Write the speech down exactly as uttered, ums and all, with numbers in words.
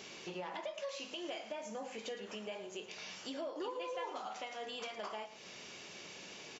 Yeah, I think cause she think that there's no future between them, is it? 以后 if next time got a family then the guy